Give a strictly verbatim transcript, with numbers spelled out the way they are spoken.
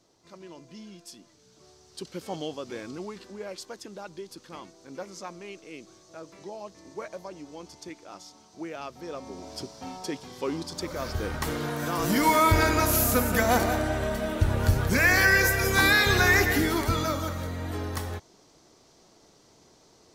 coming on B E T to perform over there. And we, we are expecting that day to come. And that is our main aim. That God, wherever you want to take us, we are available to take for you to take us there. Now, you are an awesome God. There is none like you.